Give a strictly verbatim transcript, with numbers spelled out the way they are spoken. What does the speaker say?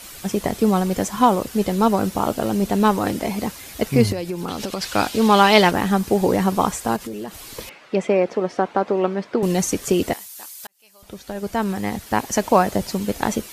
sitä, että Jumala, mitä sä haluat, miten mä voin palvella, mitä mä voin tehdä. Että kysyä mm. Jumalalta, koska Jumala on elävä ja hän puhuu ja hän vastaa kyllä. Ja se, että sulle saattaa tulla myös tunne sit siitä, että, tai kehotus tai joku tämmöinen, että sä koet, että sun pitää sitten